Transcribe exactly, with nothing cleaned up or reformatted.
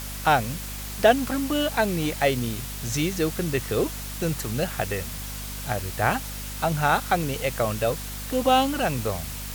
आं दानफ्रोमबो आंनि आयनि जि जौखोन्दोखौ दोनथुमनो हादों आरो दा आंहा आंनि एकाउन्टाव गोबां रां दं।